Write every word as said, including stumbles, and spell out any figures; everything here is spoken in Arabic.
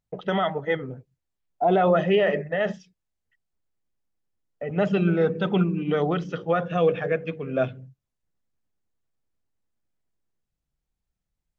مجتمع مهمة، ألا وهي الناس الناس اللي بتاكل ورث اخواتها والحاجات دي كلها.